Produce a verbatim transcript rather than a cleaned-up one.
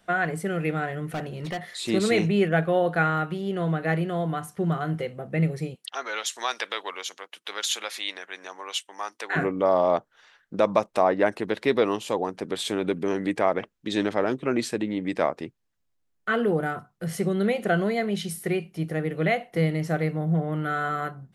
rimane, se non rimane non fa niente. Sì, Secondo me sì. birra, coca, vino, magari no, ma spumante va bene così. Vabbè, lo spumante poi quello soprattutto verso la fine, prendiamo lo spumante, quello Eh, là da battaglia, anche perché poi non so quante persone dobbiamo invitare. Bisogna fare anche una lista degli invitati. allora, secondo me tra noi amici stretti, tra virgolette, ne saremo una